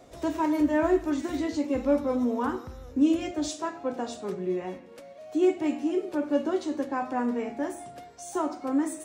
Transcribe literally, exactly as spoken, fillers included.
Të falenderoj për çdo gjë që ke bërë për mua, një jetë të shpak për ta shpërblyer. Ti je pegim për çdo që të ka pranë vetes, sot përmes